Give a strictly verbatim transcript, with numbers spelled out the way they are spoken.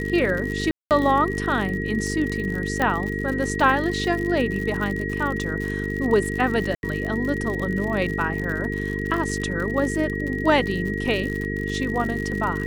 Here she was a long time in suiting herself, and the stylish young lady behind the counter, who was evidently a little annoyed by her, asked her was it wedding cake she wanted to buy.